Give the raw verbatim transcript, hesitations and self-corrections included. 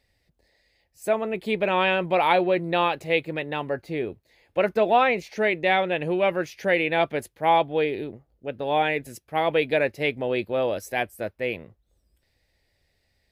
Someone to keep an eye on, but I would not take him at number two. But if the Lions trade down, then whoever's trading up, it's probably, with the Lions, it's probably going to take Malik Willis. That's the thing.